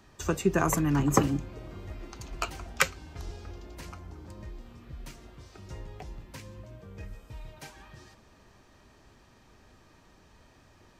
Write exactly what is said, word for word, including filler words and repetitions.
for two thousand nineteen.